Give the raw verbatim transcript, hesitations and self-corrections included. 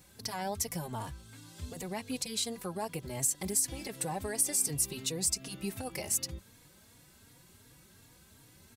Tile Tacoma. With a reputation for ruggedness and a suite of driver assistance features to keep you focused,